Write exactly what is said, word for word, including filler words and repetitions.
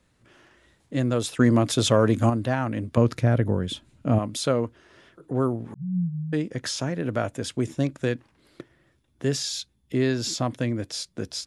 in those three months has already gone down in both categories. Um, so we're really excited about this. We think that this is something that's that's